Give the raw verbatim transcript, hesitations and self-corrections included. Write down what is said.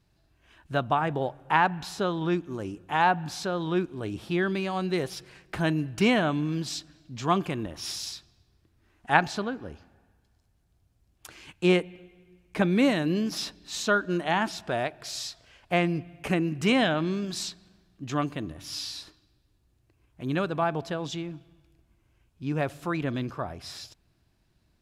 The Bible absolutely, absolutely, hear me on this, condemns drunkenness. Absolutely. It commends certain aspects and condemns drunkenness. And you know what the Bible tells you? You have freedom in Christ.